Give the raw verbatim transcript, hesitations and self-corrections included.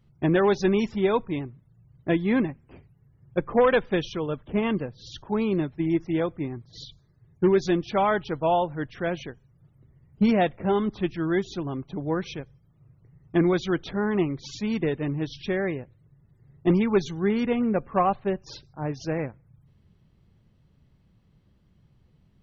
And there was an Ethiopian, a eunuch, a court official of Candace, queen of the Ethiopians, who was in charge of all her treasure. He had come to Jerusalem to worship and was returning seated in his chariot. And he was reading the prophet Isaiah.